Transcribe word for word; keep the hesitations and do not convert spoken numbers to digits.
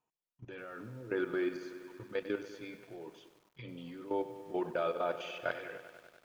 There are no railways or major seaports in Europe or Dalashire.